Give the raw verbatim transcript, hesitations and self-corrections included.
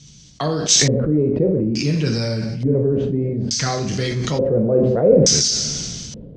arts and creativity into the universities, College of Agriculture and Life Sciences.